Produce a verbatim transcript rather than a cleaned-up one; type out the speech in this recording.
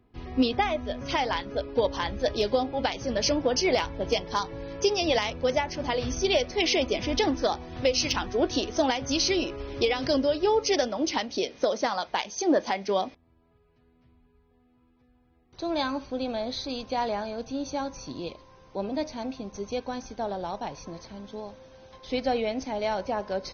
米袋子、菜篮子、果盘子也关乎百姓的生活质量和健康。今年以来，国家出台了一系列退税减税政策，为市场主体送来及时雨，也让更多优质的农产品走向了百姓的餐桌。中粮福利门是一家粮油经销企业，我们的产品直接关系到了老百姓的餐桌。随着原材料价格